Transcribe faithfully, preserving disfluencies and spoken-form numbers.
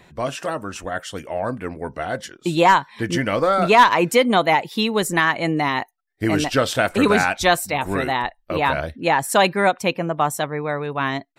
bus drivers were actually armed and wore badges. Yeah. Did you know that? Yeah, I did know that. He was not in that. He was that, just after he that. He was just after group. that. Okay. Yeah. Yeah. So I grew up taking the bus everywhere we went.